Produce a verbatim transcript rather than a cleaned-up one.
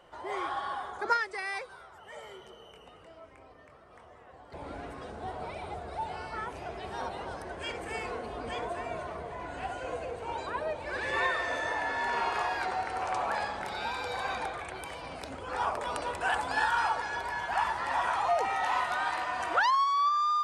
Come on, Jay.